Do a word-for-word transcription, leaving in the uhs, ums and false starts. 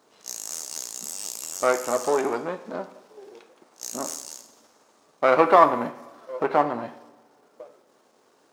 All right, can I pull you with me? No? No. All right, hook on to me. Hook on to me.